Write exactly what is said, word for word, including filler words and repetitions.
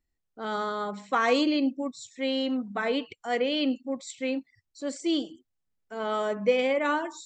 uh, file input stream, byte array input stream. So see, uh, there are